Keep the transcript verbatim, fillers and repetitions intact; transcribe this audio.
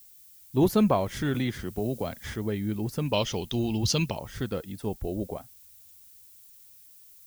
卢森堡市历史博物馆是位于卢森堡首都卢森堡市的一座博物馆。